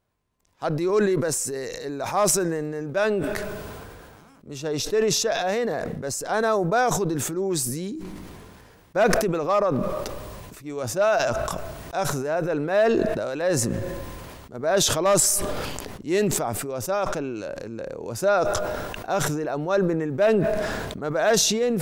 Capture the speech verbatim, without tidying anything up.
حد يقول لي بس اللي حاصل ان البنك مش هيشتري الشقة هنا، بس انا وباخد الفلوس دي بكتب الغرض في وثائق اخذ هذا المال، ده لازم ما بقاش خلاص ينفع في وثائق وثائق اخذ الاموال من البنك، ما بقاش ينفع